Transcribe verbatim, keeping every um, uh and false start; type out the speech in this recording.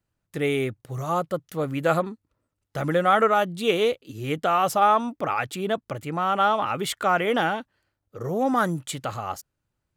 त्रे पुरातत्त्वविदहं तमिळुनाडुराज्ये एतासां प्राचीनप्रतिमानाम् आविष्कारेण रोमाञ्चितः अस्मि।